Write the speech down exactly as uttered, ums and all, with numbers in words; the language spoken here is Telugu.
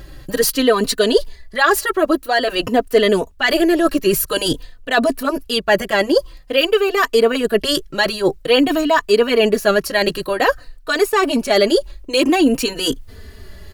దృష్టిలో ఉంచుకుని రాష్ట్ర ప్రభుత్వాల విజ్ఞప్తులను పరిగణలోకి తీసుకుని ప్రభుత్వం ఈ పథకాన్ని రెండువేల ఇరవై ఒకటి మరియు రెండువేల ఇరవై రెండు సంవత్సరానికి కూడా కొనసాగించాలని నిర్ణయించింది.